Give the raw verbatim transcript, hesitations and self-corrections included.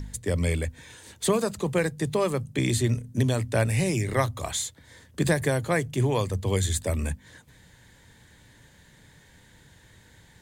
meille. Soitatko Pertti toivebiisin nimeltään Hei rakas? Pitäkää kaikki huolta toisistanne.